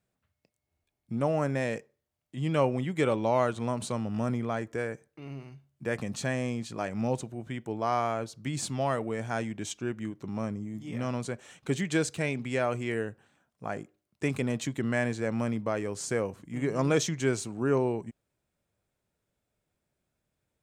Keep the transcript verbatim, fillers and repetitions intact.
knowing that, you know, when you get a large lump sum of money like that, mm-hmm. that can change like multiple people's lives, be smart with how you distribute the money. You, yeah. you know what I'm saying? Because you just can't be out here like thinking that you can manage that money by yourself. You mm-hmm. unless you just real.